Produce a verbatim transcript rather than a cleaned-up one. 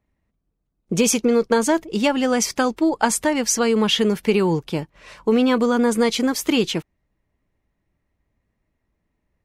Десять минут назад я влилась в толпу, оставив свою машину в переулке. У меня была назначена встреча.